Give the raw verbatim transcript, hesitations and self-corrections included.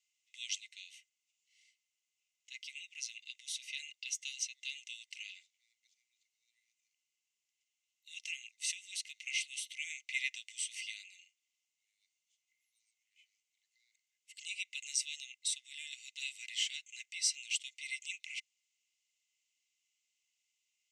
Бошников. Таким образом, Абу Суфьян остался там до утра. Утром все войско прошло строем перед Абу Суфьяном. В книге под названием «Субулюль Худа ва Ришад» написано, что перед ним прошло